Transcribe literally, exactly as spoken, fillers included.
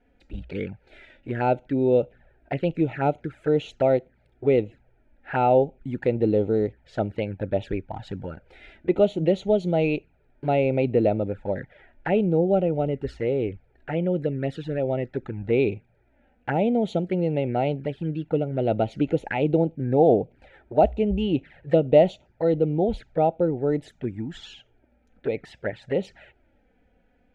speaking. You have to, I think you have to first start with how you can deliver something the best way possible. Because this was my my my dilemma before. I know what I wanted to say. I know the message that I wanted to convey. I know something in my mind na hindi ko lang malabas because I don't know what can be the best or the most proper words to use to express this.